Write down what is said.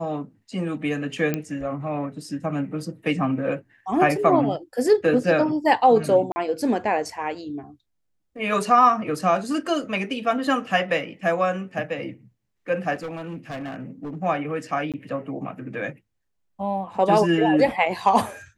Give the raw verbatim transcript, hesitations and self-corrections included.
进入别人的圈子，然后就是他们都是非常的开放的、哦、可是不是都是在澳洲吗、嗯、有这么大的差异吗？有差啊，有差，就是各每个地方，就像台北台湾台北跟台中跟台南文化也会差异比较多嘛，对不对？哦，好吧，就是、我觉得还好